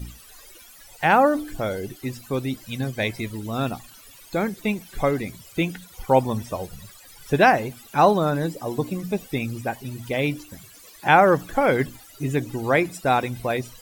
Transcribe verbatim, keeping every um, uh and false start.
Hour of Code is for the innovative learner. Don't think coding, think problem solving. Today, our learners are looking for things that engage them. Hour of Code is a great starting place